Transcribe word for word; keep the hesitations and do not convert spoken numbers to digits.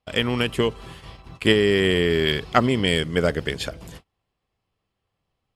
en un hecho que a mí me, me da que pensar.